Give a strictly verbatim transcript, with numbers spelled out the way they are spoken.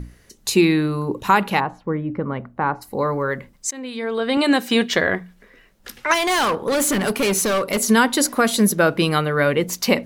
to podcasts where you can like fast forward. Cindy, you're living in the future. I know. Listen, okay, so it's not just questions about being on the road, it's tips.